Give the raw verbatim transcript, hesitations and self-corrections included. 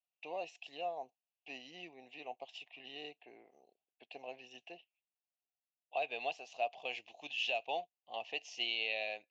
Toi, est-ce qu'il y a un pays ou une ville en particulier que que tu aimerais visiter? Ouais, ben, moi, ça se rapproche beaucoup du Japon. En fait, c'est, heu,